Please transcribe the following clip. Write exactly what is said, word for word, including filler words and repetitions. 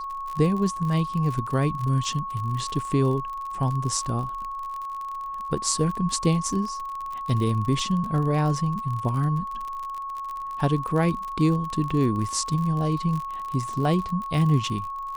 There was the making of a great merchant in Mister Field from the start. But circumstances and ambition-arousing environment had a great deal to do with stimulating his latent energy